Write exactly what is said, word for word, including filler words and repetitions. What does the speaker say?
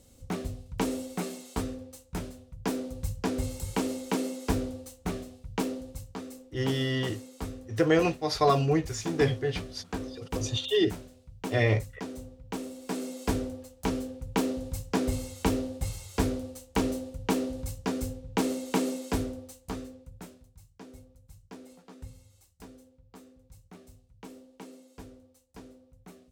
E, e também eu não posso falar muito assim, de repente, se eu for assistir, é,